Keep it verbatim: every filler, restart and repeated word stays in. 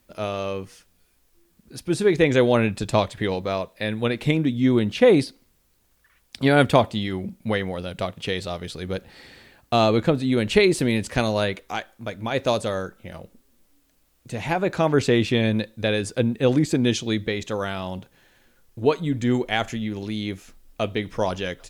of specific things I wanted to talk to people about. And when it came to you and Chase, you know, I've talked to you way more than I've talked to Chase, obviously, but uh, when it comes to you and Chase, I mean, it's kind of like, I like my thoughts are, you know, to have a conversation that is an, at least initially based around what you do after you leave a big project